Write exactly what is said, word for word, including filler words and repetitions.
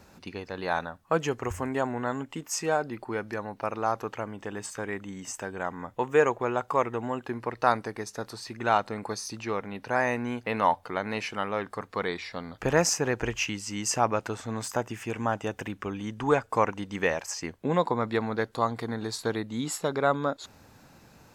politica italiana. Oggi approfondiamo una notizia di cui abbiamo parlato tramite le storie di Instagram, ovvero quell'accordo molto importante che è stato siglato in questi giorni tra Eni e N O C, la National Oil Corporation. Per essere precisi, sabato sono stati firmati a Tripoli due accordi diversi. Uno, come abbiamo detto anche nelle storie di Instagram,